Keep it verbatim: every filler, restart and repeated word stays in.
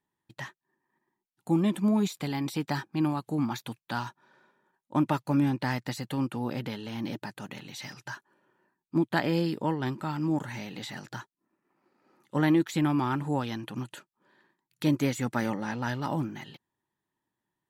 Kun nyt muistelen sitä, minua kummastuttaa. On pakko myöntää, että se tuntuu edelleen epätodelliselta, mutta ei ollenkaan murheelliselta. Olen yksinomaan huojentunut, kenties jopa jollain lailla onnellinen.